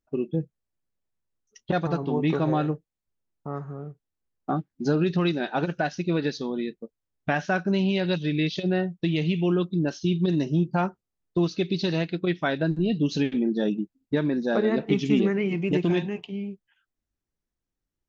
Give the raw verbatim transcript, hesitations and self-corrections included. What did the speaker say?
करूँ तो क्या पता हाँ तुम वो भी तो है। कमा लो। हाँ हाँ। हाँ, जरूरी थोड़ी ना है अगर पैसे की वजह से हो रही है तो। पैसा का नहीं, अगर रिलेशन है तो यही बोलो कि नसीब में नहीं था, तो उसके पीछे रह के कोई फायदा नहीं है, दूसरी मिल जाएगी या मिल पर जाएगा या यार कुछ एक चीज भी है। मैंने ये भी या देखा है तुम्हें, ना कि